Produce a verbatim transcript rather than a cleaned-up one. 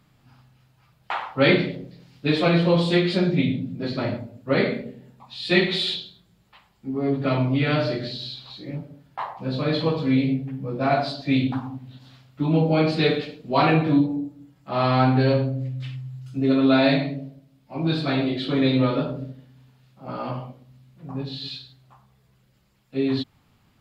right? This one is for six and three, this line, right? six will come here, six, see? This one is for three, well that's three. Two more points left, one and two, and uh, they're gonna lie on this line, x y line rather. Uh, this is